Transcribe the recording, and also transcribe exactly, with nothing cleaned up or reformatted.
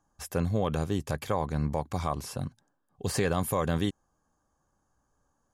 den hårda vita kragen bak på halsen och sedan för den vita